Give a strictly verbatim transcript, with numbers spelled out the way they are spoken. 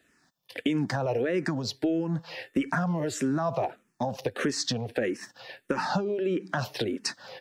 In Caleruega was born the amorous lover of the Christian faith, the holy athlete